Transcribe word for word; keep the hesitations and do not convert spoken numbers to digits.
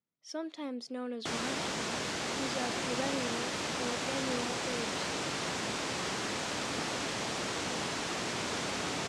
sometimes known as marsh, is a perennial or annual herb.